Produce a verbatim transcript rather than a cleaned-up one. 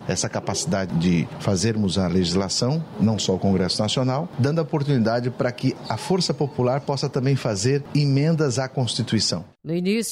essa capacidade de fazermos a legislação, não só o Congresso Nacional, dando a oportunidade para que a Força Popular possa também fazer emendas à Constituição. No início